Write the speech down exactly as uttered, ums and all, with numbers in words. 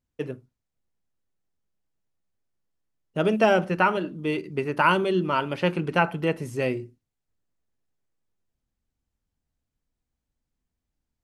كده. طب انت بتتعامل ب... بتتعامل مع المشاكل بتاعته ديت ازاي؟